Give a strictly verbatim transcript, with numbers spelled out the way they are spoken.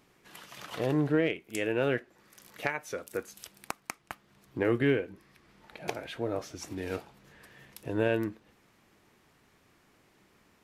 And great, yet another catsup that's no good. Gosh, what else is new? And then